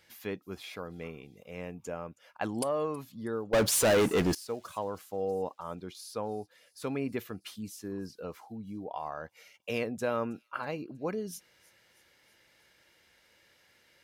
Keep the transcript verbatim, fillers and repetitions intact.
fit with Charmaine. And um, I love your website. It is so colorful. Um, there's so so many different pieces of who you are. And um, I what is